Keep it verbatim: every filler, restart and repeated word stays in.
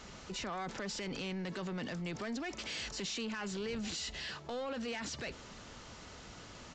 H R person in the government of New Brunswick, so she has lived all of the aspects